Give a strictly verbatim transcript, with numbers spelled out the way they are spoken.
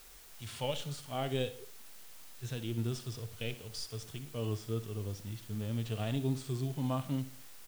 die Forschungsfrage ist halt eben das, was auch prägt, ob es was Trinkbares wird oder was nicht. Wenn wir irgendwelche Reinigungsversuche machen,